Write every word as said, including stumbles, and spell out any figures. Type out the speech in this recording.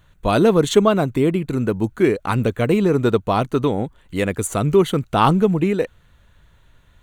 பல வருஷமா நான் தேடிட்டு இருந்த புக்கு அந்த கடையில இருந்தத பார்த்ததும் எனக்கு சந்தோஷம் தாங்க முடியல.